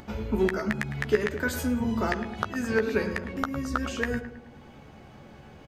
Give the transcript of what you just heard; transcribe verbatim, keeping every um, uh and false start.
Вулкан. Окей, это, кажется, не вулкан. Извержение. Извержение.